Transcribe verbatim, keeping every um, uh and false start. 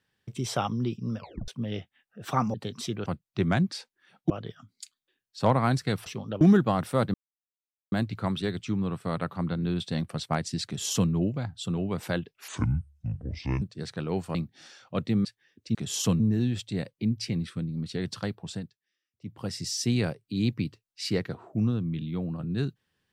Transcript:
rigtig sammenligne med, med fremover den situation. Og Demant var der. Så var der regnskab umiddelbart før Demant, de kom cirka tyve minutter før, der kom der en nødstæring fra schweiziske Sonova. Sonova faldt femten procent. Jeg skal love for en. Og det, de kan så nedjustere indtjeningsforventninger med cirka tre procent. De præciserer E B I T cirka hundrede millioner ned.